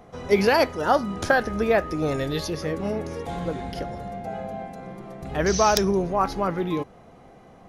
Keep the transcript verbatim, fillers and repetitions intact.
Exactly. I was practically at the end, and it's just said, mm, let me kill him. Everybody who watched my video